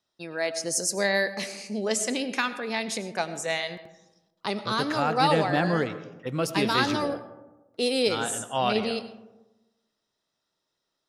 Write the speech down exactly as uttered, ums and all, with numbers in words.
Rich, this is where listening comprehension comes in. I'm but on the, the rower. Memory. It must be I'm a visual. On the, it is. Not an audio. Maybe.